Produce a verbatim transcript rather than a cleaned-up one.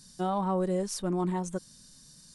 Know how it is when one has the